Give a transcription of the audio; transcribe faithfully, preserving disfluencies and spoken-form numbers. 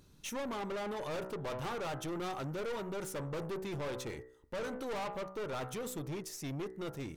વિશ્વ મામલાનો અર્થ બધા રાજ્યોના અંદરો અંદર સંબંધથી હોય છે, પરંતુ આ ફક્ત રાજ્યો સુધી જ સીમિત નથી.